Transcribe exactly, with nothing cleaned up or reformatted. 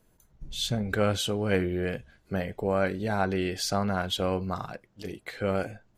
圣歌是位于美国亚利桑那州马里科